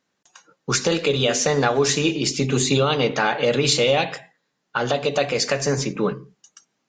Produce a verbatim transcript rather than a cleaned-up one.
Ustelkeria zen nagusi instituzioan eta herri xeheak aldaketak eskatzen zituen.